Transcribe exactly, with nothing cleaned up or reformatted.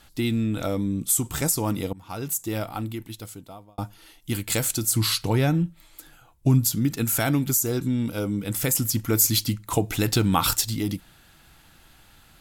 den ähm, Suppressor an ihrem Hals, der angeblich dafür da war, ihre Kräfte zu steuern. Und mit Entfernung desselben ähm, entfesselt sie plötzlich die komplette Macht, die ihr die